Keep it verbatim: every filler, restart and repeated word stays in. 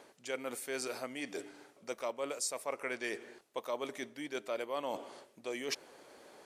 جنرال فیض حمید د کابل سفر کړی دی. په کابل کې دوی د طالبانو د یو